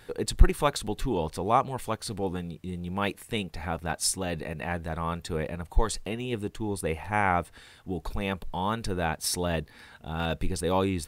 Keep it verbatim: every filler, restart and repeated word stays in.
It's a pretty flexible tool. It's a lot more flexible than, than you might think to have that sled and add that onto it. And of course, any of the tools they have will clamp onto that sled uh, because they all use